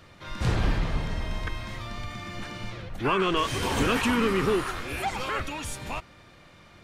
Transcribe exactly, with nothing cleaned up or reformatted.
我が名グラキュール・ミホーク。